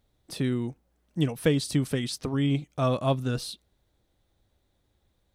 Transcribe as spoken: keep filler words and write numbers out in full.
to, you know, phase two, phase three of, of this